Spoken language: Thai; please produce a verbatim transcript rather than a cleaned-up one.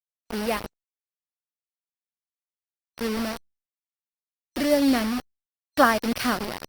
อย่างรู้ไหมเรื่องนั้นกลายเป็นข่าวใหญ่